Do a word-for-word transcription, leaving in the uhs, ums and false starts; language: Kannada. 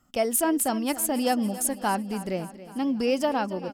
ಕೆಲ್ಸನ್ ಸಮಯಕ್ ಸರ್ಯಾಗ್ ಮುಗ್ಸಕ್ ಆಗ್ದಿದ್ರೆ ನಂಗ್ ಬೇಜಾರಾಗೋಗತ್ತೆ.